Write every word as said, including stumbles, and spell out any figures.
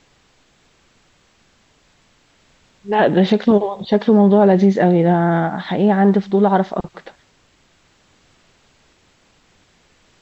لا، ده شكله شكله موضوع لذيذ قوي ده. حقيقي عندي فضول اعرف اكتر.